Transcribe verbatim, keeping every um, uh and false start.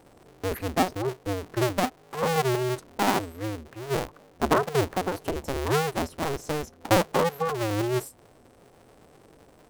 If he does not do good, the enemies of rebuke. The Bible in Proverbs twenty-nine verse one says, whoever remains